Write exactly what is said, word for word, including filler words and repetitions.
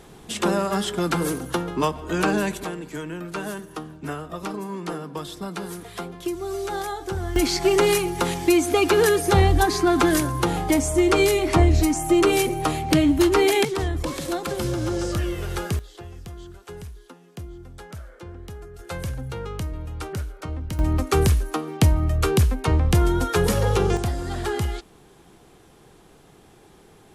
Aşkadır, lap ürəkdən, könüldən, nə ağıl, nə başladı. Kim anladı eşkini, bizdə gözlə qaşladı, dəstini, hər jestini, qəlbimi ilə xoşladı.